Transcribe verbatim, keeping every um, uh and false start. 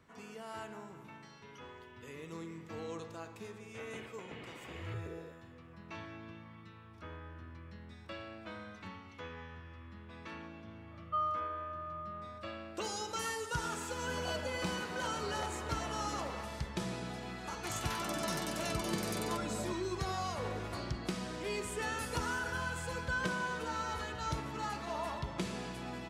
Piano e non importa che viejo café. Toma el vaso y le tiemblan las manos, apestando ante humo y sudor, y se agarra a su tabla de náufrago